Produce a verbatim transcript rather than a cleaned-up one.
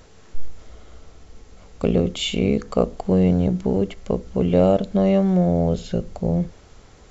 включи какую нибудь популярную музыку